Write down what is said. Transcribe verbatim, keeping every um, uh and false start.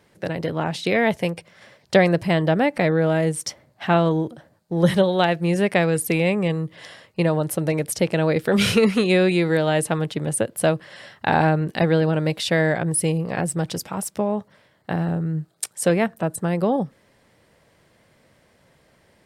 than I did last year. I think during the pandemic, I realized how little live music I was seeing. And, you know, once something gets taken away from you, you, you realize how much you miss it. So um, I really want to make sure I'm seeing as much as possible. Um, so yeah, that's my goal.